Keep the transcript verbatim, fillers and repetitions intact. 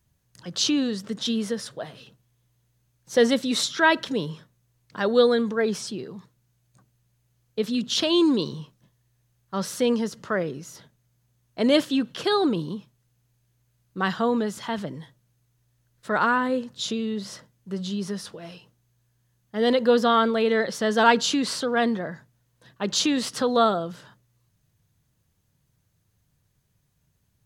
I choose the Jesus way. It says, if you strike me, I will embrace you. If you chain me, I'll sing his praise. And if you kill me, my home is heaven, for I choose the Jesus way. And then it goes on later, it says that I choose surrender. I choose to love.